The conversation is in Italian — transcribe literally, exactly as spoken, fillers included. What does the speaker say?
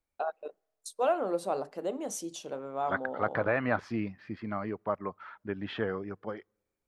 Eh, scuola non lo so, all'accademia sì ce La- l'avevamo. L'Accademia sì, sì, sì, no, io parlo del liceo, io poi